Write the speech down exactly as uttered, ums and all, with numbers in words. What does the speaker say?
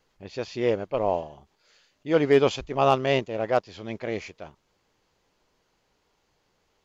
messi assieme, però io li vedo settimanalmente, i ragazzi sono in crescita.